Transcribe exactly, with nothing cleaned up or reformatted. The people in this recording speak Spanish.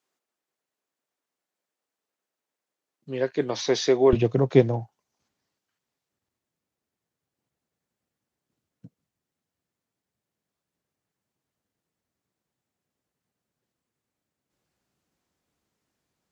Mira que no estoy seguro, yo creo que no.